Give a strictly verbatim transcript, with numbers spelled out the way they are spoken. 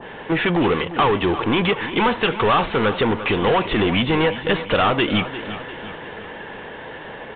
фигурами, аудиокниги и мастер-классы на тему кино, телевидения, эстрады и